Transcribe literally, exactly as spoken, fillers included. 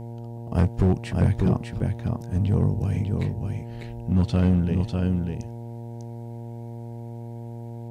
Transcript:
I've brought you back up, you back up, and you're awake, you're awake. Not only, not only